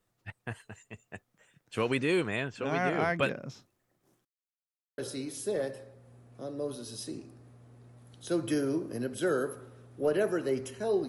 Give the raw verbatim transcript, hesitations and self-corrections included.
It's what we do, man. It's what I, we do. I but guess. Pharisees sat on Moses' seat. So do and observe whatever they tell